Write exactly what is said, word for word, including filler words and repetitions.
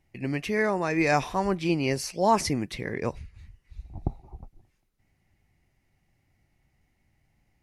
The material might be a homogeneous, lossy material.